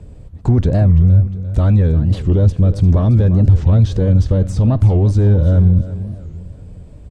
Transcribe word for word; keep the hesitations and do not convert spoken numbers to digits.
Gut, ähm, Daniel, ich würde erstmal zum Warmwerden dir ein paar Fragen stellen. Es war jetzt Sommerpause. Ähm,